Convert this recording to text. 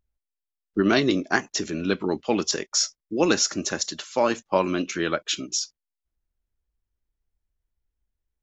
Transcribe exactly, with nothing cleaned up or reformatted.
Remaining active in Liberal politics, Wallace contested five parliamentary elections.